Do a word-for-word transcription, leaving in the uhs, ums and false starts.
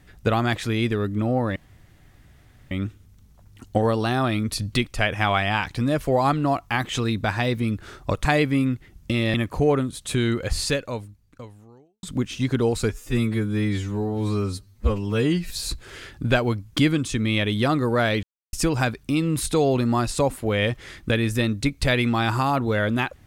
that I'm actually either ignoring or allowing to dictate how I act. And therefore, I'm not actually behaving or behaving in accordance to a set of, of rules, which you could also think of these rules as beliefs that were given to me at a younger age, still have installed in my software that is then dictating my hardware, and that